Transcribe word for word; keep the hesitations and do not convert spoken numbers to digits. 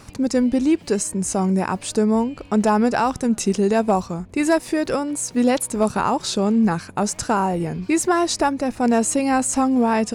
mit dem beliebtesten Song der Abstimmung und damit auch dem Titel der Woche. Dieser führt uns, wie letzte Woche auch schon, nach Australien. Diesmal stammt er von der Singer-Songwriterin